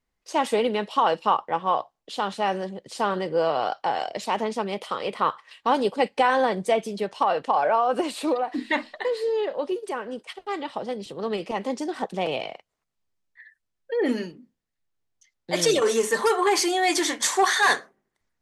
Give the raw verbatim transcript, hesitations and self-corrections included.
下水里面泡一泡，然后上沙子上那个呃沙滩上面躺一躺，然后你快干了，你再进去泡一泡，然后再出来。但是我跟你讲，你看着好像你什么都没干，但真的很累哎。嗯，哎，这嗯，有意思，会不会是因为就是出汗？